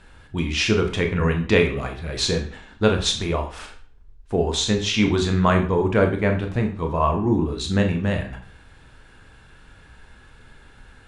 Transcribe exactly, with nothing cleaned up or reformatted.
We should have taken her in daylight, I said. Let us be off. For since she was in my boat, I began to think of our rulers, many men.